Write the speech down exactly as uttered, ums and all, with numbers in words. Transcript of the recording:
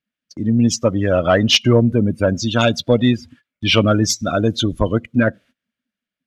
Innenminister, wie er reinstürmte mit seinen Sicherheitsbodies, die Journalisten alle zu Verrückten